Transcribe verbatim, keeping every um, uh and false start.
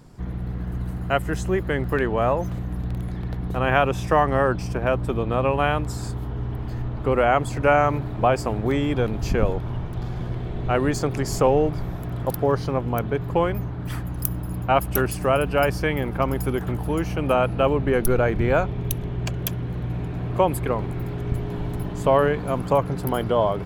After sleeping pretty well, and I had a strong urge to head to the Netherlands, go to Amsterdam, buy some weed and chill. I recently sold a portion of my Bitcoin after strategizing and coming to the conclusion that that would be a good idea. Kom Skrom. Sorry, I'm talking to my dog.